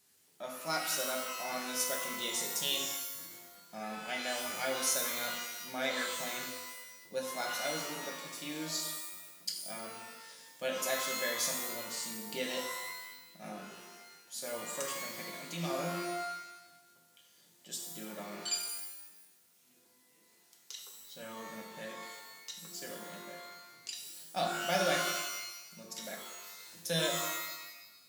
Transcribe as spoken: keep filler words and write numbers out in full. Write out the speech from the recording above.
a flap setup on the Spectrum D X eighteen. Um, I know when I was setting up my airplane with flaps, I was a little bit confused, um, but it's actually very simple once you get it. Um, so first we're going to pick an empty model, just to do it on. So we're going to pick, let's see what we're going to pick. Oh, by the way, let's get back to